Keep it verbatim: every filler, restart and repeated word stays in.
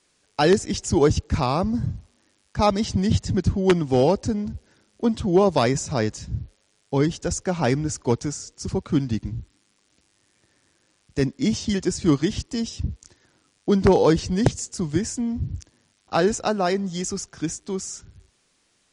Als ich zu euch kam, kam ich nicht mit hohen Worten und hoher Weisheit, euch das Geheimnis Gottes zu verkündigen. Denn ich hielt es für richtig, unter euch nichts zu wissen, als allein Jesus Christus,